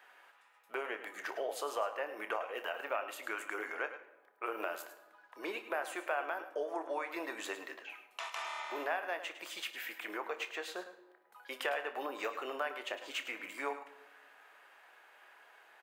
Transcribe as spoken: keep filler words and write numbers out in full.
Böyle bir gücü olsa zaten müdahale ederdi ve annesi göz göre göre ölmezdi. Minik Ben Superman Overboyd'in de üzerindedir. Bu nereden çıktı hiçbir fikrim yok açıkçası. Hikayede bunun yakınından geçen hiçbir bilgi yok.